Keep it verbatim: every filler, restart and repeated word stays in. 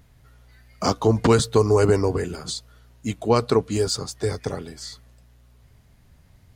Ha compuesto nueve novelas y cuatro piezas teatrales.